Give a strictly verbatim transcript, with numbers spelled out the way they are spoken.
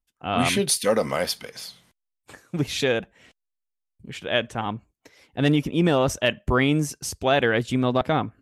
Um, we should start a MySpace. We should. We should add Tom. And then you can email us at brainsplatter at gmail dot com.